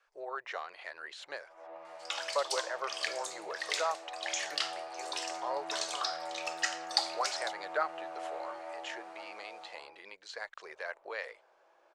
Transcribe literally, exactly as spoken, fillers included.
or John Henry Smith. But whatever form you adopt should be used all the time. Once having adopted the form, it should be maintained in exactly that way.